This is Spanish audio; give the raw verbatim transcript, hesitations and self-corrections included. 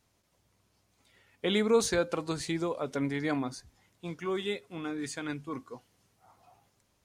El libro se ha traducido a treinta idiomas, incluye una edición en turco.